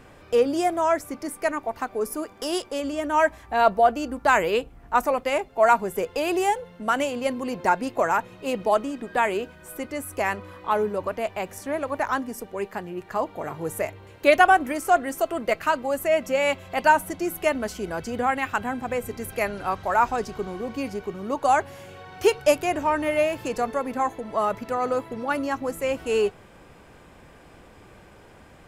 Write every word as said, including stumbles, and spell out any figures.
এলিয়েনৰ city স্ক্যানৰ কথা কৈছো এই এলিয়েনৰ বডি দুটাৰে আসলতে কৰা হৈছে এলিয়েন মানে এলিয়েন বুলি দাবী কৰা এই বডি দুটাৰে সিটি স্ক্যান আৰু লগতে এক্স-ৰে লগতে আন কিছু পৰীক্ষা নিৰীক্ষাও কৰা হৈছে কেইটামান দৃশ্য দৃশ্যটো দেখা গৈছে যে এটা সিটি স্ক্যান মেচিন যি ধৰণে সাধাৰণভাৱে সিটি স্ক্যান কৰা হয় যিকোনো ৰোগীৰ যিকোনো লোকৰ ঠিক একে ধৰণেৰে সেই যন্ত্ৰবিধৰ ভিতৰলৈ সোমোৱাই নিয়া হৈছে সেই